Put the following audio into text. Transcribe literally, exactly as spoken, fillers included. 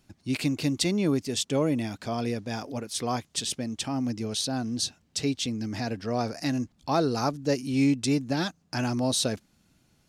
You can continue with your story now, Kylie, about what it's like to spend time with your sons, teaching them how to drive. And I loved that you did that. And I'm also